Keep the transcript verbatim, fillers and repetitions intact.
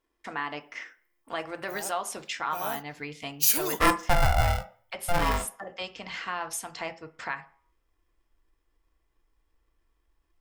traumatic, like the results of trauma uh, and everything. So it's, it's nice that they can have some type of practice